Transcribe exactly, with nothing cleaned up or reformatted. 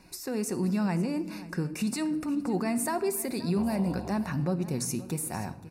소에서 운영하는 그 귀중품 보관 서비스를 이용하는 것도 한 방법이 될 수 있겠어요.